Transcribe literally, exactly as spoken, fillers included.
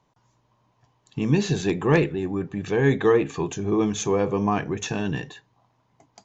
He misses it greatly and would be very grateful to whomsoever might return it.